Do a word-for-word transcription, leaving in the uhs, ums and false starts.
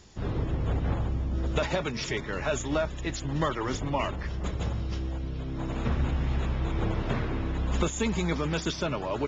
The Heaven Shaker has left its murderous mark. The sinking of the Mississinewa